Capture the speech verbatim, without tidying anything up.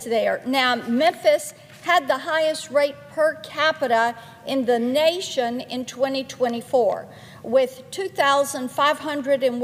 there. Now, Memphis had the highest rate per capita in the nation in twenty twenty-four, with two thousand five hundred